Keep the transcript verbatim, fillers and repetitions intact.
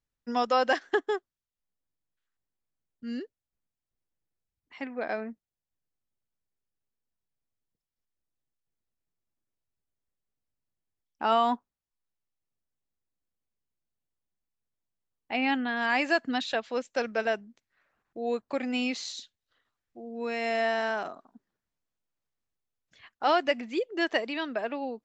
الموضوع ده. امم. حلو قوي. اه. ايوه، انا عايزه اتمشى في وسط البلد وكورنيش و اه، ده جديد، ده تقريبا بقاله